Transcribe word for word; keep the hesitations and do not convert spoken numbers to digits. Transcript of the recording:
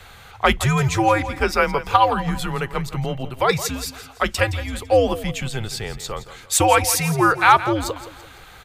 I do enjoy, because I'm a power user when it comes to mobile devices, I tend to use all the features in a Samsung. So I see where Apple's